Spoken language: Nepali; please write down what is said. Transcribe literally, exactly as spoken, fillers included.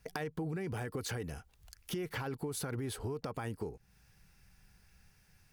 आइपुग्नै भएको छैन। के खालको सर्भिस हो तपाईँको?